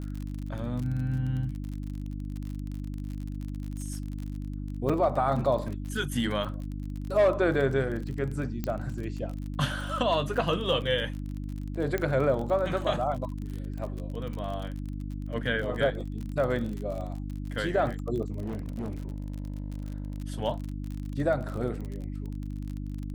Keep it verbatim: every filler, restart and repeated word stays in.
嗯，我会把答案告诉你。自己吗？哦，对对对，就跟自己长得最像。哦，这个很冷哎、欸。对，这个很冷。我刚才都把答案告诉你了，差不多。我的妈 ！OK OK， 再给你再问你一个，鸡蛋壳有什么用用处？什么？鸡蛋壳有什么用处？